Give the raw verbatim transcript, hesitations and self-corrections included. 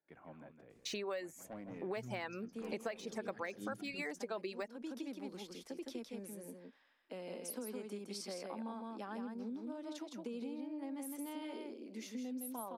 get home that day. She was with him. It's like she took a break for a few years to go be with him. Tabii ki buluştuk. Tabii ki hepimizin e, söylediği bir şey ama yani bunu böyle çok derinlemesine düşünmemizi sağladı.